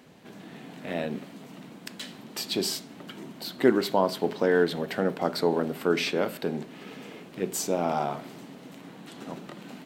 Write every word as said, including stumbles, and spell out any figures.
And it's just it's good, responsible players, and we're turning pucks over in the first shift, and it's uh,